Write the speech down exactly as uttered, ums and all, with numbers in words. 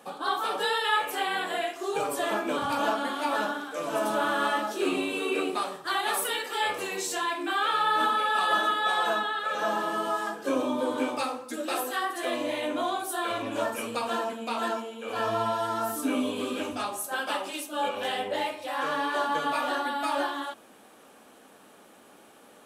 Enfant de la terre, écoute-moi, toi qui as le secret du chagrin, dont tout le stratagème aux hommes Spartacus pour Rebecca.